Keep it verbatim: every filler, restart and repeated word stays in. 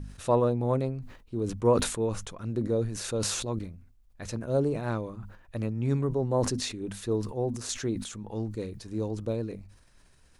The following morning he was brought forth to undergo his first flogging. At an early hour, an innumerable multitude filled all the streets from Aldgate to the Old Bailey.